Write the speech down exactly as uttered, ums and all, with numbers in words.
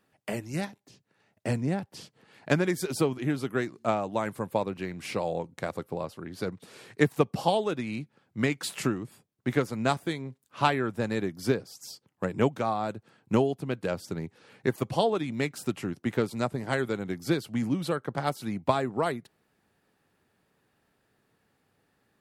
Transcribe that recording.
And yet, and yet. And then he said, so here's a great uh, line from Father James Shaw, Catholic philosopher. He said, if the polity makes truth because nothing higher than it exists, right? No God, no ultimate destiny. If the polity makes the truth because nothing higher than it exists, we lose our capacity by right